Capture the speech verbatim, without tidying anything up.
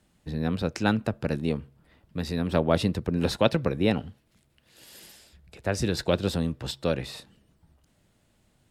Mencionamos a Atlanta, perdió. Mencionamos a Washington, perdió. Los cuatro perdieron. ¿Qué tal si los cuatro son impostores?